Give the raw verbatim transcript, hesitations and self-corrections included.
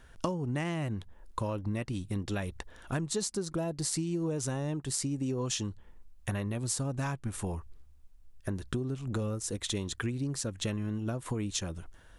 "Oh, Nan," called Nettie in delight, "I'm just as glad to see you as I am to see the ocean, and I never saw that before." And the two little girls exchanged greetings of genuine love for each other.